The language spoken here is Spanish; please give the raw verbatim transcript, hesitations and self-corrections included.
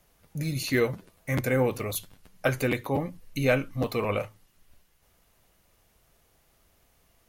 Dirigió, entre otros, al Telecom y al Motorola.